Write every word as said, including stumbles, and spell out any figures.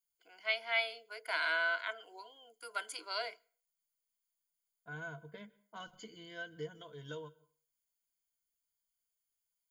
hay hay với cả ăn uống, tư vấn chị với. À ok. À, chị đến Hà Nội lâu không?